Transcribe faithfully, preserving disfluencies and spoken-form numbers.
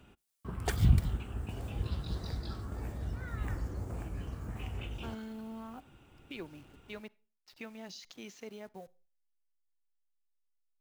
Ah, filme. Filme, filme acho que seria bom.